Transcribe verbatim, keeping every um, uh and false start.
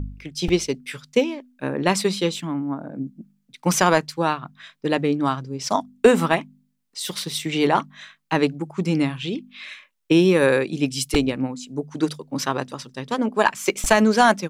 cultiver cette pureté, euh, l'association euh, du conservatoire de l'abeille noire d'Ouessant œuvrait sur ce sujet-là avec beaucoup d'énergie. Et euh, il existait également aussi beaucoup d'autres conservatoires sur le territoire. Donc voilà, c'est, ça nous a interrogés.